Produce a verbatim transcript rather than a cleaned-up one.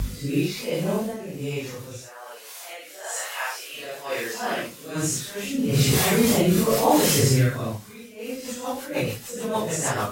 Twitch is no longer engaged with personality and doesn't have to eat up all your time. One subscription gives you everything for all the Disney or Prepaid is all free, so don't miss out.